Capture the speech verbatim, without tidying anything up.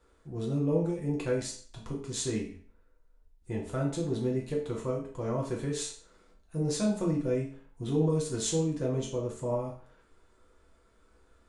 was no longer encased to put to sea. The Infanta was merely kept afloat by artifice, and the San Felipe was almost as sorely damaged by the fire